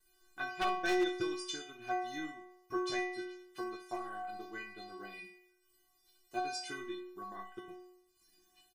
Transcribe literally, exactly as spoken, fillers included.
And how many of those children have you protected from the fire and the wind and the rain? That is truly remarkable.